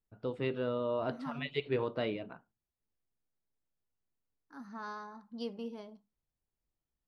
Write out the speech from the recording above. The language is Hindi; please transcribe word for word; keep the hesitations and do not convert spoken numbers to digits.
तो फिर अ, अच्छा हाँ मैजिक भी होता ही है ना। हाँ, ये भी है।